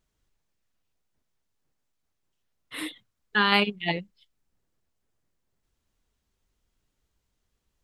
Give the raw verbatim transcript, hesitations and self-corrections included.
Ai, ai.